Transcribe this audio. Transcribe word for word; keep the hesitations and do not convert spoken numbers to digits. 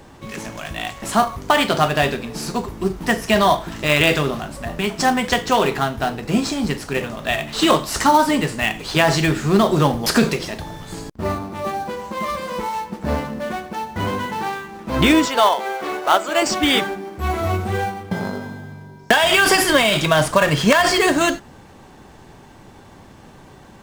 いいですね、これね。さっぱりと食べたい時にすごくうってつけの、えー、冷凍うどんなんですね。めちゃめちゃ調理簡単で電子レンジで作れるので、火を使わずにですね、冷や汁風のうどんを作っていきたいと思います。リュウジのバズレシピ。材料説明いきます。これね、冷や汁風